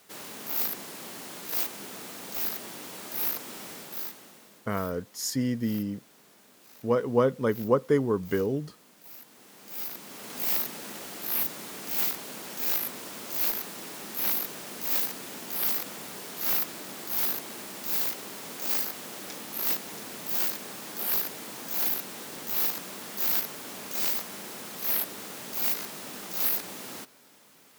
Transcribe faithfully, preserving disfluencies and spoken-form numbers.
Uh, see the what what like what they were billed.